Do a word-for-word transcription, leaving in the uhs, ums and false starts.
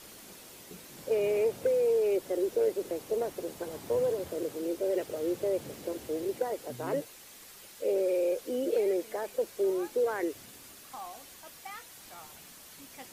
Este servicio de desinfección va a ser para todos los establecimientos de la provincia de gestión pública, estatal, eh, y en el caso puntual